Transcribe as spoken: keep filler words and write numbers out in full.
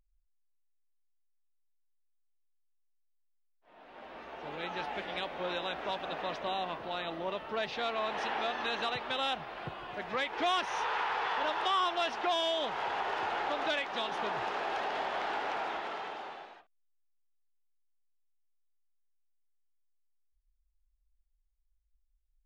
So Rangers picking up where they left off in the first half, applying a lot of pressure on St Mirren. There's Alec Miller. It's a great cross and a marvellous goal from Derek Johnston.